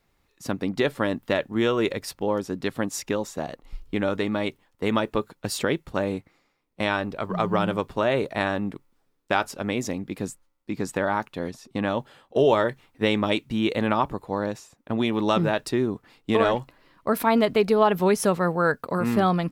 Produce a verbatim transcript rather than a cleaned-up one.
something different that really explores a different skill set. You know, they might they might book a straight play and a, mm-hmm. a run of a play, and that's amazing because because they're actors, you know. Or they might be in an opera chorus, and we would love mm. that too, you or, know. Or find that they do a lot of voiceover work or mm. film and